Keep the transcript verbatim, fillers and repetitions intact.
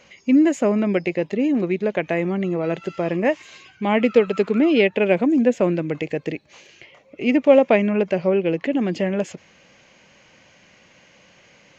இந்த சவுந்தம்பட்டி கத்திரி உங்கள் வீட்டில் கட்டாயமாக நீங்கள் வளர்த்து பாருங்கள். மாடி தோட்டத்துக்குமே ஏற்ற ரகம் இந்த சவுந்தம்பட்டி கத்திரி. இது போல் பயனுள்ள தகவல்களுக்கு நம்ம சேனலை